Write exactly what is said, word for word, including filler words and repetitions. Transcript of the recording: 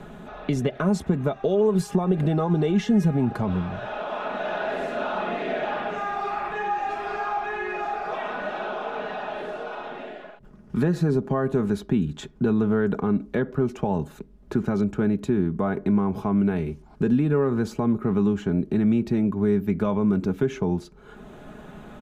is the aspect that all of Islamic denominations have in common. This is a part of the speech delivered on April twelfth, two thousand twenty-two by Imam Khamenei, the leader of the Islamic Revolution, in a meeting with the government officials